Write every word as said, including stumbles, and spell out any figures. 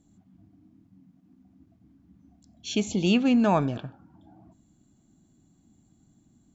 счастливый номер